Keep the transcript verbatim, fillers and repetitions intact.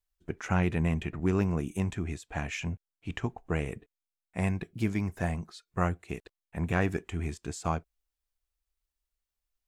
betrayed and entered willingly into his passion, he took bread, and, giving thanks, broke it, and gave it to his disciples.